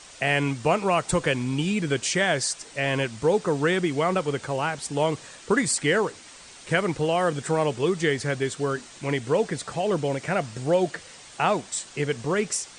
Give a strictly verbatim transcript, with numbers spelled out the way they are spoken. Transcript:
and Buntrock took a knee to the chest, and it broke a rib. He wound up with a collapsed lung. Pretty scary. Kevin Pillar of the Toronto Blue Jays had this where when he broke his collarbone, it kind of broke out. If it breaks